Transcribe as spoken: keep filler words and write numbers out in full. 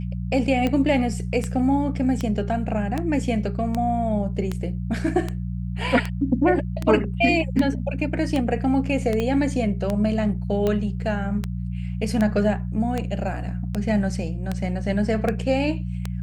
El día de mi cumpleaños es como que me siento tan rara, me siento como triste. Porque, no sé por qué, pero siempre como que ese día me siento melancólica. Es una cosa muy rara. O sea, no sé, no sé, no sé, no sé por qué.